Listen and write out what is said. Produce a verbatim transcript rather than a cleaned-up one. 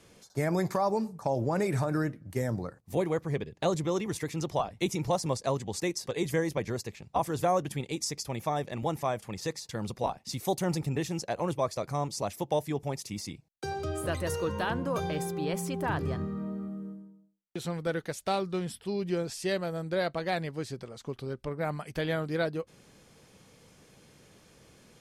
Gambling problem? Call one eight hundred gambler. Void where prohibited. Eligibility restrictions apply. eighteen plus in most eligible states, but age varies by jurisdiction. Offer is valid between eight six twenty-five and one five twenty-six. Terms apply. See full terms and conditions at ownersbox.com slash football fuel points TC. State ascoltando S B S Italian. Io sono Dario Castaldo in studio insieme ad Andrea Pagani e voi siete all'ascolto del programma italiano di radio